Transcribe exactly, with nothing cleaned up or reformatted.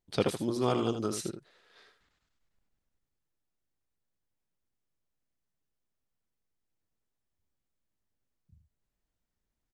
tarafımız var lan nasıl?